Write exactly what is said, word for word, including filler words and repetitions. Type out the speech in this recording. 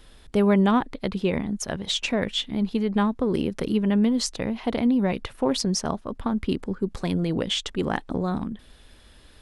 They were not adherents of his church, and he did not believe that even a minister had any right to force himself upon people who plainly wished to be let alone.